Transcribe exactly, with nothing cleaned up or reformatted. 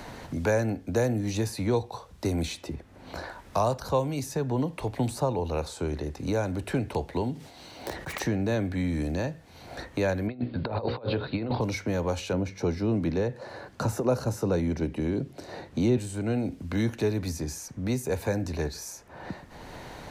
benden yücesi yok demişti. Ad kavmi ise bunu toplumsal olarak söyledi. Yani bütün toplum küçüğünden büyüğüne, yani daha ufacık yeni konuşmaya başlamış çocuğun bile kasıla kasıla yürüdüğü, yeryüzünün büyükleri biziz, biz efendileriz,